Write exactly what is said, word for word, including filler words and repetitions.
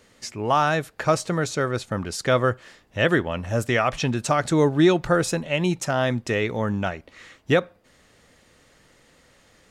live customer service from Discover. Everyone has the option to talk to a real person anytime, day or night. Yep.